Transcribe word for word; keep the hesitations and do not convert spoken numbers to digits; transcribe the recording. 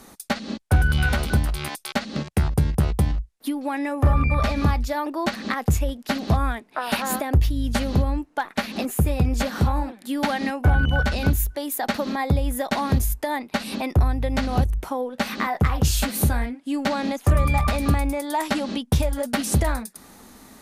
You wanna rumble in my jungle? I'll take you on. Uh-huh. Stampede your Roomba and send you home. You wanna rumble in space? I put my laser on stun. And on the North Pole, I'll ice you, son. You want a thriller in Manila? You'll be killer, be stung.